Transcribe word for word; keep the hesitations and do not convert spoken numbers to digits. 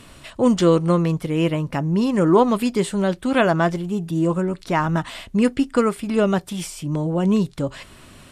Un giorno, mentre era in cammino, l'uomo vide su un'altura la Madre di Dio che lo chiama: «Mio piccolo figlio amatissimo, Juanito».